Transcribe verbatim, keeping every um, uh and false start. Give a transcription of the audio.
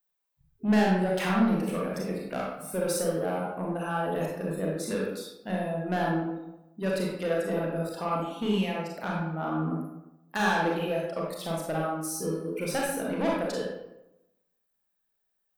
Men jag kan inte frågan tillräckligt bra för att säga om det här är rätt eller fel beslut. Men jag tycker att vi har behövt ha en helt annan ärlighet och transparens i processen i vårt parti.